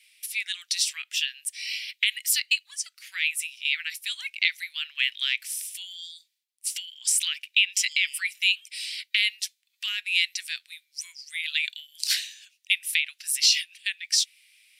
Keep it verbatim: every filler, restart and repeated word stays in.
a few little disruptions. And so it was a crazy year, and I feel like everyone went like full force, like into everything. And by the end of it, we were really all in fetal position and extreme.